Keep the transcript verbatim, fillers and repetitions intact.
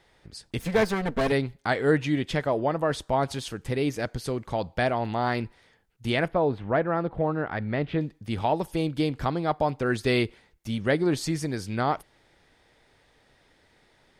If you guys are into betting, I urge you to check out one of our sponsors for today's episode called Bet Online. The N F L is right around the corner. I mentioned the Hall of Fame game coming up on Thursday. The regular season is not